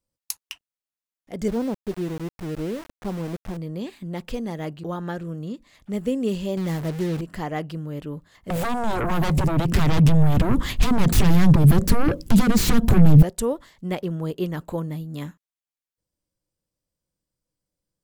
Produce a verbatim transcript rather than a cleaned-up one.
Ndĩrona tũthiũrũrĩ twĩrĩ, kamwe nĩ kanene na kena rangi wa maruni na thĩinĩ hena gathiũrũrĩ ka rangi mwerũ. Thĩinĩ wa gathiũrũrĩ ka rangi mwerũ hena triangle ithatũ, igĩrĩ cia kona ithatũ na ĩmwe ĩna kona inya.